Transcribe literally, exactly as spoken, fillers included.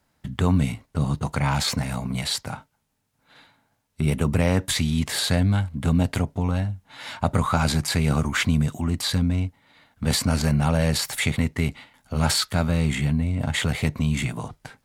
domy tohoto krásného města. Je dobré přijít sem do metropole a procházet se jeho rušnými ulicemi ve snaze nalézt všechny ty laskavé ženy a šlechetný život.